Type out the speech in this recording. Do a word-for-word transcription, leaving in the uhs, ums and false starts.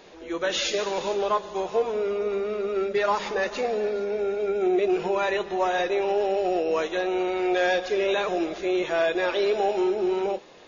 يبشرهم ربهم برحمة منه ورضوان وجنات لهم فيها نعيم مقيم